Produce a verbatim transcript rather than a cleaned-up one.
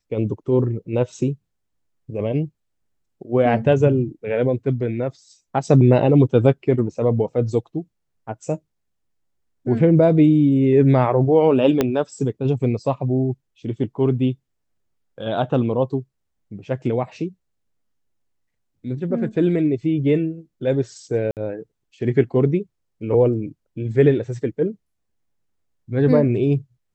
كان دكتور نفسي زمان، مم. واعتزل غالبا طب النفس حسب ما انا متذكر بسبب وفاة زوجته، حادثة. مم. وفين بقى بي مع رجوعه لعلم النفس بيكتشف ان صاحبه شريف الكردي آه، قتل مراته بشكل وحشي. بنشوف بقى في مم. الفيلم ان في جن لابس آه، شريف الكردي اللي هو ال- الفيلن الاساسي في الفيلم. بنشوف بقى مم. ان ايه